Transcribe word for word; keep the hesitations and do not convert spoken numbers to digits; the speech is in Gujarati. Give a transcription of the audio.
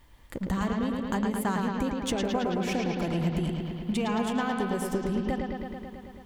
ધાર્મિક અને સાહિત્યિક ચળવળો શરૂ કરી હતી, જે આજના દિવસ સુધી ટકી